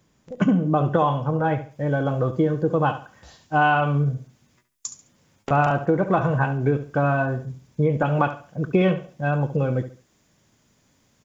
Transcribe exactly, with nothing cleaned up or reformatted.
bằng tròn hôm nay. Đây là lần đầu tiên tôi có mặt. À, và tôi rất là hân hạnh được uh, nhìn tận mặt anh Kiên, uh, một người mà